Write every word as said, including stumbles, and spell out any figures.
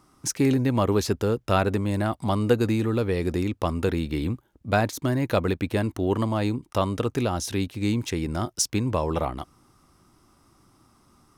സ്കെയിലിന്റെ മറുവശത്ത്, താരതമ്യേന മന്ദഗതിയിലുള്ള വേഗതയിൽ പന്തെറിയുകയും ബാറ്റ്സ്മാനെ കബളിപ്പിക്കാൻ പൂർണ്ണമായും തന്ത്രത്തിൽ ആശ്രയിക്കുകയും ചെയ്യുന്ന സ്പിൻ ബൗളറാണ്.